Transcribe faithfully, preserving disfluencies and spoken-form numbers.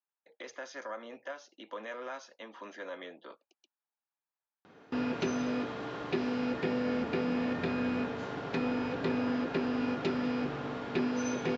estas herramientas y ponerlas en funcionamiento.